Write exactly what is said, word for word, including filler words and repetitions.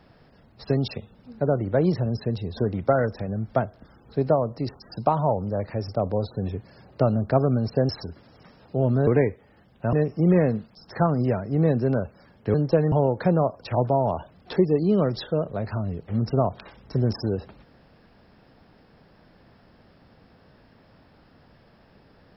申请，要到礼拜一才能申请，所以礼拜二才能办。所以到第十八号我们才开始到 Boston 去，到那 Government Center， 我们流泪，然后一面抗议啊，一面真的有人在那后看到侨胞啊推着婴儿车来抗议，我们知道真的是。